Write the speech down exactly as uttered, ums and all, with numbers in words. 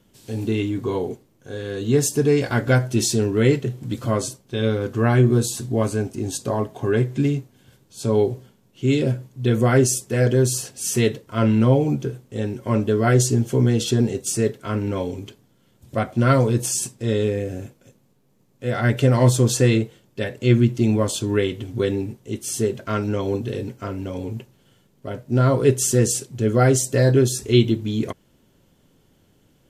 and there you go. Uh, yesterday I got this in red because the drivers wasn't installed correctly. So here device status said unknown, and on device information it said unknown. But now it's uh, I can also say that everything was red when it said unknown and unknown. But now it says device status A D B.